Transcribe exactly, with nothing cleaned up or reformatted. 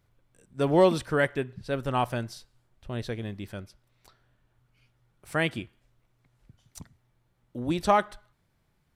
The world is corrected. Seventh in offense, twenty-second in defense. Frankie, we talked